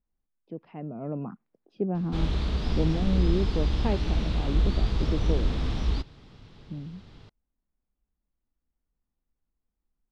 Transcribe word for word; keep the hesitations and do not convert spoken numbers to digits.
就开门了嘛。基本上我们如果快开的话，一个小时就够了。嗯。